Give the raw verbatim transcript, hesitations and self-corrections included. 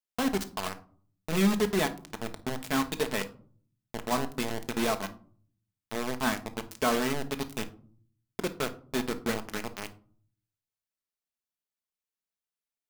By this time, the news of the accident had been shouted ahead, from one team to the other. All hands were scurrying to the scene for the purposes of rendering aid.